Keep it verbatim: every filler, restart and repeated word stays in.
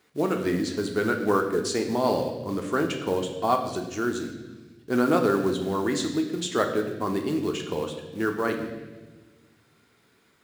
One of these has been at work at Saint Malo on the French coast opposite Jersey, and another was more recently constructed on the English coast near Brighton.